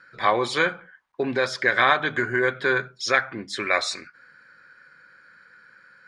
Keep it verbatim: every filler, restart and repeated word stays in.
Pause, um das gerade Gehörte sacken zu lassen.